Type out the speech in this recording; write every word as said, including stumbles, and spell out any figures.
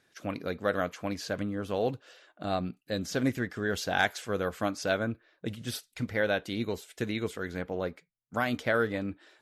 twenty, like right around twenty-seven years old, um, and seventy-three career sacks for their front seven. Like you just compare that to Eagles, to the Eagles, for example, like Ryan Kerrigan